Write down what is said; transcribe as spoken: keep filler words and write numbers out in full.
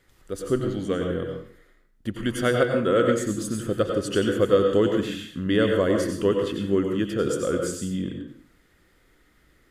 Das könnte so sein, ja. Die Polizei hat allerdings ein bisschen den Verdacht, dass Jennifer da deutlich mehr weiß und deutlich involvierter ist als die